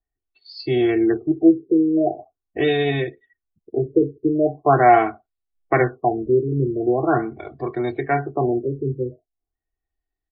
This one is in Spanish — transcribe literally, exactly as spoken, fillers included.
Si el equipo está eh, es óptimo para, para expandir la memoria RAM, porque en este caso también, por ejemplo,